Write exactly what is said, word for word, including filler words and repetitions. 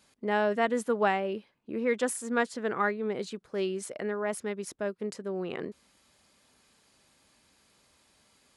No, that is the way. You hear just as much of an argument as you please, and the rest may be spoken to the wind.